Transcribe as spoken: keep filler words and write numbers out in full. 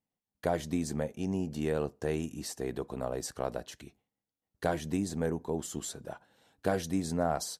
Každý sme iný diel tej istej dokonalej skladačky. Každý sme rukou suseda. Každý z nás